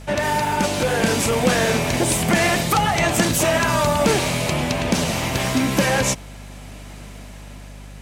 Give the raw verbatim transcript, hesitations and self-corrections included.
What happens when the Spitfire's in town?